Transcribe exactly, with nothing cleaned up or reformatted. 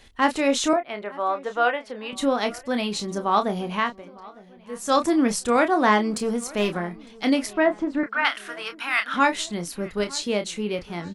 After a short interval devoted to mutual explanations of all that had happened, the Sultan restored Aladdin to his favor and expressed his regret for the apparent harshness with which he had treated him.